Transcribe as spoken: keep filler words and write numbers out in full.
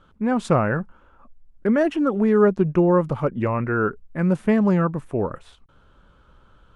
Now, sire, imagine that we are at the door of the hut yonder, and the family are before us.